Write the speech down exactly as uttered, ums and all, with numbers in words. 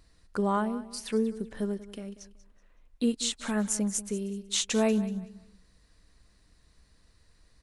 glides through the pillared gate, each prancing steed straining